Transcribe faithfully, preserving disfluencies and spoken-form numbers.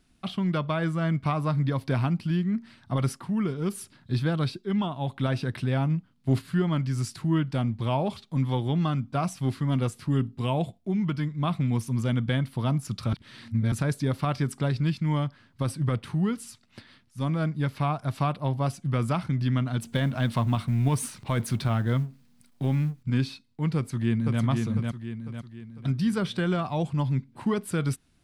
dabei sein, ein paar Sachen, die auf der Hand liegen. Aber das Coole ist, ich werde euch immer auch gleich erklären, wofür man dieses Tool dann braucht und warum man das, wofür man das Tool braucht, unbedingt machen muss, um seine Band voranzutreiben. Das heißt, ihr erfahrt jetzt gleich nicht nur was über Tools, sondern ihr erfahrt auch was über Sachen, die man als Band einfach machen muss heutzutage, um nicht unterzugehen in der Masse. An dieser Stelle auch noch ein kurzer Dis-